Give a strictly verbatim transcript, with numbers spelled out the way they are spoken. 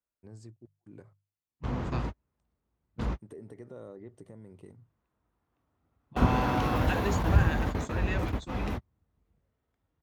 الناس دي كلها. اه صح. انت انت كده جبت كام من كام؟ اه لا لسه بقى اخر سؤال ليا واخر سؤال ليك.